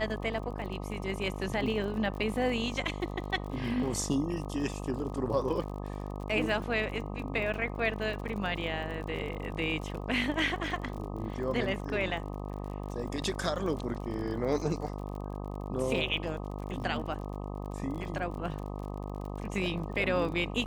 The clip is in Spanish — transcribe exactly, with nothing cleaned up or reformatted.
del apocalipsis. Yo decía, esto ha salido de una pesadilla. No, sí, qué, qué perturbador. Esa fue mi peor recuerdo de primaria, de, de hecho, de la escuela. O sea, hay que checarlo porque no, no, no. Sí, no, el trauma. Sí. El trauma. Sí, pero bien. ¿Y